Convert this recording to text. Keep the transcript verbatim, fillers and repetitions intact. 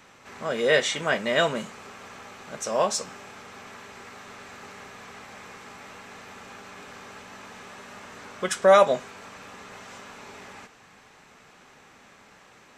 Oh yeah, she might nail me. That's awesome. Which problem?